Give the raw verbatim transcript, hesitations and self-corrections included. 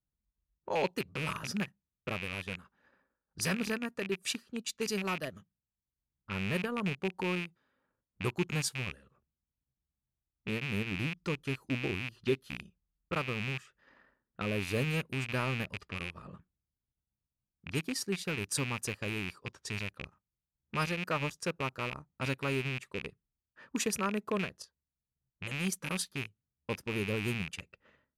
O, ty blázne, pravila žena. Zemřeme tedy všichni čtyři hladem. A nedala mu pokoj, dokud nesvolil. Je mi líto těch ubohých dětí, pravil muž, ale ženě už dál neodporoval. Děti slyšeli, co macecha jejich otci řekla. Mařenka hořce plakala a řekla Jeníčkovi. Už je s námi konec. Neměj starosti, odpověděl Jeníček.